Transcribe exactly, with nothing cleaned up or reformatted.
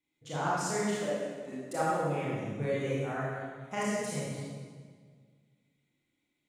job search, but the double whammy where they are hesitant